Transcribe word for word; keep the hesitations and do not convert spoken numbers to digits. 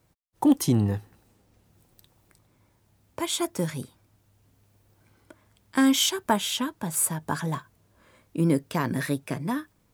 Comptine. Pachaterie. Un chat pacha passa par là. Une canne ricana